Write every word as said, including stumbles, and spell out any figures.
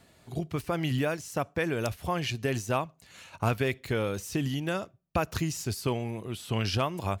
Groupe familial s'appelle La Frange d'Elsa avec euh, Céline, Patrice son, son gendre